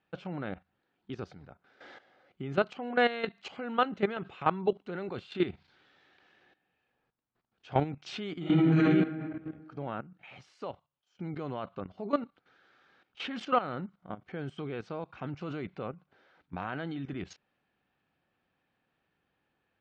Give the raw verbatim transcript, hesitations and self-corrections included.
인사청문회 있었습니다. 인사청문회 철만 되면 반복되는 것이 정치인들이 그동안 애써 숨겨놓았던 혹은 실수라는 표현 속에서 감춰져 있던 많은 일들이 있습니다.